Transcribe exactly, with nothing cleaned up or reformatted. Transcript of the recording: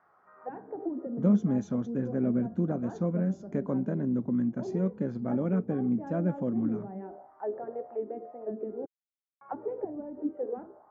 Dos mesos des de l'obertura de sobres que contenen documentació que es valora per mitjà de fórmula.